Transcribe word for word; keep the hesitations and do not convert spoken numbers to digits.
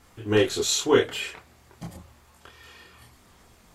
it makes a switch.